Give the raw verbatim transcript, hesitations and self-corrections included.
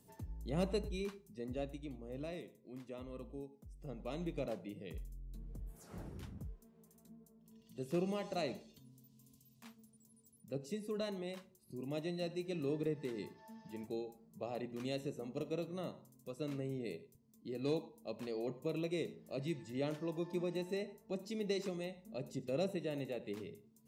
यहाँ तक कि जनजाति की महिलाएं उन जानवरों को स्तनपान भी कराती है। The Surma tribe. दक्षिण सूडान में सुरमा जनजाति के लोग रहते हैं, जिनको बाहरी दुनिया से संपर्क रखना पसंद नहीं है। ये लोग अपने ओठ पर लगे अजीब जियांट लोगों की वजह से पश्चिमी देशों में अच्छी तरह से जाने जाते हैं।